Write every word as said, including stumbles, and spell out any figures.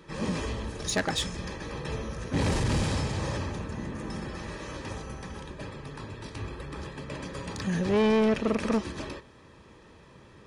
Por si acaso. A ver...